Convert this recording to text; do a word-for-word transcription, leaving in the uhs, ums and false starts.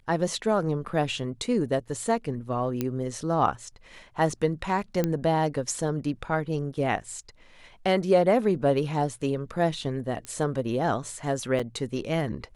I've a strong impression, too, that the second volume is lost, has been packed in the bag of some departing guest, and yet everybody has the impression that somebody else has read to the end.